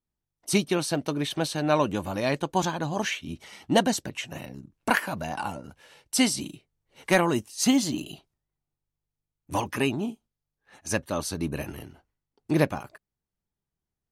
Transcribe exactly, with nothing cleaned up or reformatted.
Cítil jsem to, když jsme se naloďovali a je to pořád horší, nebezpečné, prchavé a cizí. Caroli, cizí. Volkryni? Zeptal se Die Brennan. Kde pak?